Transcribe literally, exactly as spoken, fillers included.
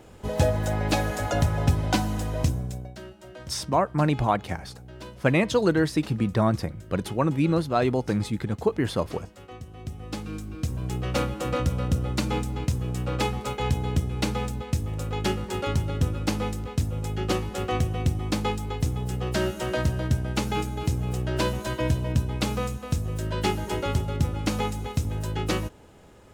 Smart Money Podcast. Financial literacy can be daunting, but it's one of the most valuable things you can equip yourself with.